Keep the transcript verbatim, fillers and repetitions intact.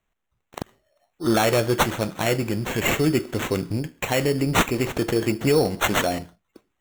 Leider wird sie von einigen für schuldig befunden, keine linksgerichtete Regierung zu sein.